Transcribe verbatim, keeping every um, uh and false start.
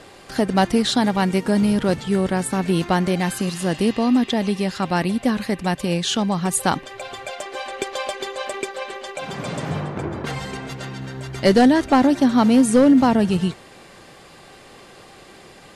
خدمت شنوندگان رادیو رضوی، بنده نصیرزاده با مجله خبری در خدمت شما هستم. عدالت برای همه، ظلم برای هیچ.